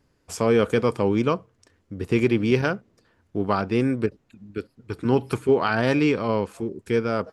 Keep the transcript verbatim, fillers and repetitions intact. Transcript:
عصاية كده طويلة بتجري بيها، وبعدين بت... بت... بتنط فوق عالي، اه فوق كده.